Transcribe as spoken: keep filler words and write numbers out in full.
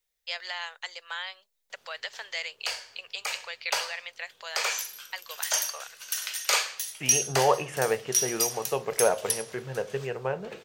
y habla alemán, te puedes defender en, en, en, en cualquier lugar mientras puedas algo básico. Sí, no, y sabes que te ayuda un montón, porque va, por ejemplo, imagínate mi hermana,